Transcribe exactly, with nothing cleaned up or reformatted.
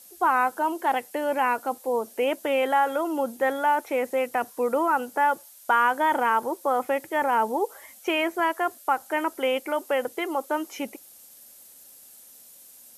పాకం కరెక్ట్‌గా రాకపోతే పేలాలు ముద్దల్లా చేసేటప్పుడు అంత బాగా రావు. పర్ఫెక్ట్‌గా రావు. చేశాక పక్కన ప్లేట్‌లో పెడితే మొత్తం చితి